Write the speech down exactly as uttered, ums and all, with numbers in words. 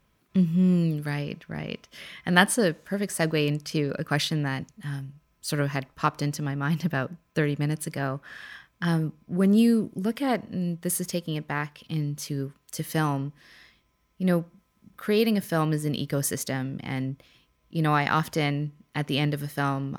Hmm. Right, right. And that's a perfect segue into a question that um, sort of had popped into my mind about thirty minutes ago. Um, when you look at, and this is taking it back into to film, you know, creating a film is an ecosystem. And, you know, I often, at the end of a film,